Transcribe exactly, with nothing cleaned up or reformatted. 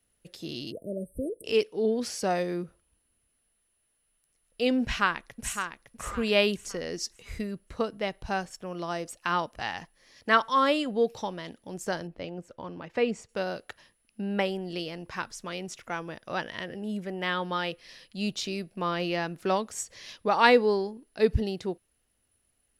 key. And I think it also impacts impact creators who put their personal lives out there. Now, I will comment on certain things on my Facebook, mainly, and perhaps my Instagram, and, and even now my YouTube, my um, vlogs, where I will openly talk